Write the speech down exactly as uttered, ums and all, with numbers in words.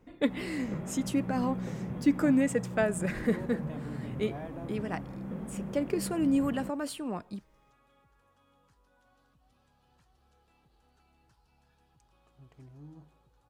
Si tu es parent, tu connais cette phase. et, et voilà, c'est quel que soit le niveau de l'information, hein, il... Continue.